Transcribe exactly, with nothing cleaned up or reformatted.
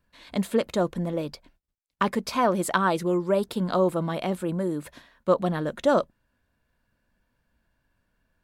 and flipped open the lid. I could tell his eyes were raking over my every move, but when I looked up,